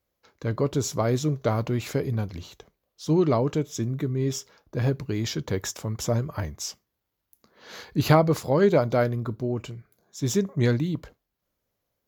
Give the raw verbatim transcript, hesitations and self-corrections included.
der Gottes Weisung dadurch verinnerlicht. So lautet sinngemäß der hebräische Text von Psalm eins. Ich habe Freude an deinen Geboten, sie sind mir lieb.